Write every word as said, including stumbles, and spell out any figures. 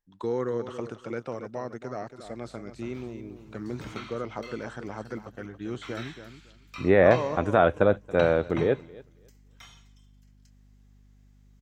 تجارة، دخلت التلاتة ورا بعض كده، قعدت سنة سنتين وكملت في تجارة لحد الآخر، لحد البكالوريوس يعني. اه ياه، اه عديت اه على ثلاث كليات.